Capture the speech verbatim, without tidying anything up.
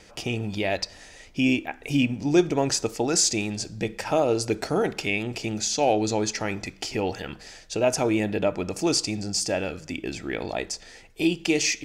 king yet. He he lived amongst the Philistines because the current king, King Saul, was always trying to kill him. So that's how he ended up with the Philistines instead of the Israelites. Achish